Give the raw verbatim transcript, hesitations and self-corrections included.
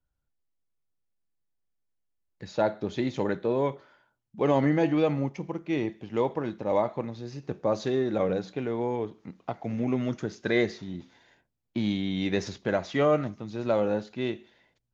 Exacto, sí, sobre todo, bueno, a mí me ayuda mucho porque pues luego por el trabajo, no sé si te pase, la verdad es que luego acumulo mucho estrés y, y desesperación, entonces la verdad es que